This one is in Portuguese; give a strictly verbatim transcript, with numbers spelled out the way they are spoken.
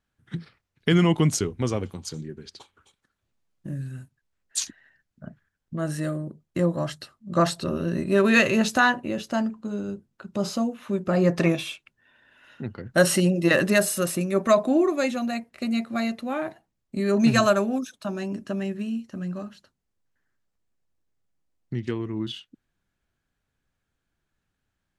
Ainda não aconteceu, mas há de acontecer um dia destes. Exato. Mas eu, eu gosto, gosto. Eu, este ano, este ano que, que passou, fui para aí a três. Ok. Assim, de- desses assim, eu procuro, vejo onde é que, quem é que vai atuar. E o Miguel Uhum. Araújo também, também vi, também gosto. Miguel Araújo.